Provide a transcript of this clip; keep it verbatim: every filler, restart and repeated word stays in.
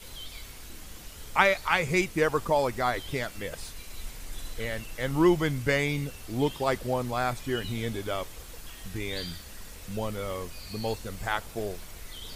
I I hate to ever call a guy a can't miss. And and Ruben Bain looked like one last year, and he ended up being one of the most impactful